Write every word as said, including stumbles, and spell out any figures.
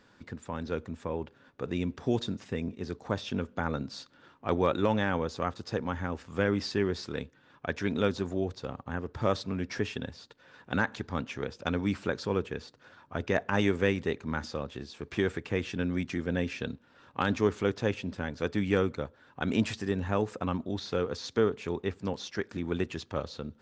confines Oakenfold, but the important thing is a question of balance. I work long hours, so I have to take my health very seriously. I drink loads of water. I have a personal nutritionist, an acupuncturist, and a reflexologist. I get Ayurvedic massages for purification and rejuvenation. I enjoy flotation tanks. I do yoga. I'm interested in health, and I'm also a spiritual, if not strictly religious person.